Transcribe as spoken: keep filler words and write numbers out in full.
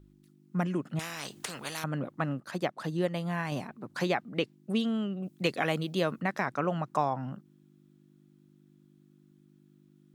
มันหลุดง่ายถึงเวลามันแบบมันขยับเขยื้อนได้ง่ายอ่ะแบบขยับเด็กวิ่งเด็กอะไรนิดเดียวหน้ากากก็ลงมากอง